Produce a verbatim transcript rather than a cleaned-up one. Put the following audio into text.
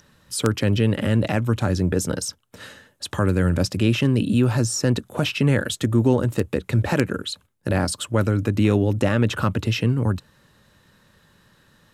search engine and advertising business. As part of their investigation, the E U has sent questionnaires to Google and Fitbit competitors. It asks whether the deal will damage competition or